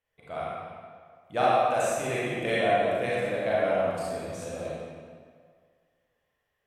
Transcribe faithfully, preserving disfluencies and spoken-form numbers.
Ja tässä tietenkin tehdään, että tehtäviä käydään ammatti-ilmassa ja väliin.